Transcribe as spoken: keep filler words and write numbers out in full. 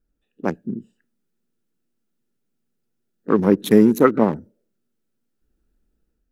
like me, or my chains are gone.